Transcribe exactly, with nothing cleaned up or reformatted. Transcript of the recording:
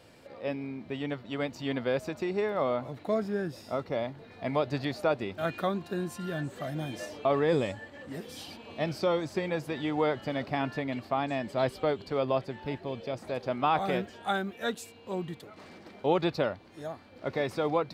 In the uni you went to university here, or? Of course, yes. Okay. And what did you study? Accountancy and finance. Oh, really? Yes. And so, seeing as that you worked in accounting and finance, I spoke to a lot of people just at a market. I'm, I'm ex-auditor. Auditor? Yeah. Okay, so what